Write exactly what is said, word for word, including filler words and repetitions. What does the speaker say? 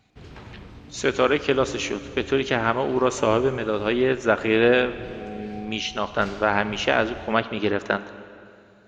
ستاره کلاس شد، به طوری که همه او را صاحب مدادهای ذخیره می‌شناختند و همیشه از او کمک می‌گرفتند.